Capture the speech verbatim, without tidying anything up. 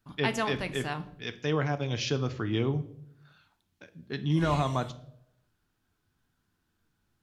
If, I don't if, think if, so. If they were having a Shiva for you, you know how much